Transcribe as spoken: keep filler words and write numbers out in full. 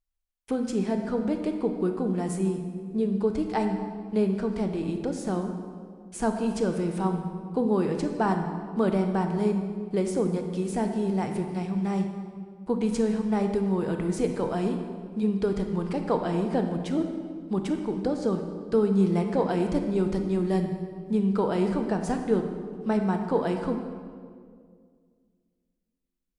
Vương Chỉ Hân không biết kết cục cuối cùng là gì, nhưng cô thích anh nên không thèm để ý tốt xấu. Sau khi trở về phòng, cô ngồi ở trước bàn, mở đèn bàn lên, lấy sổ nhật ký ra ghi lại việc ngày hôm nay. Cuộc đi chơi hôm nay tôi ngồi ở đối diện cậu ấy, nhưng tôi thật muốn cách cậu ấy gần một chút, một chút cũng tốt rồi. Tôi nhìn lén cậu ấy thật nhiều thật nhiều lần, nhưng cậu ấy không cảm giác được, may mắn cậu ấy không